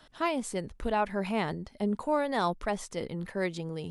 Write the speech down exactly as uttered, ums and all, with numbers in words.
Hyacinth put out her hand, and Coronel pressed it encouragingly.